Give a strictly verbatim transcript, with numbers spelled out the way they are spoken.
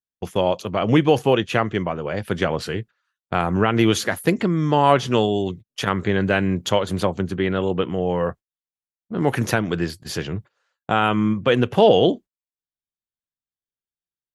thought about, and we both voted champion, by the way, for Jealousy. Um, Randy was, I think, a marginal champion, and then talked himself into being a little bit more, a bit more content with his decision. Um, but in the poll,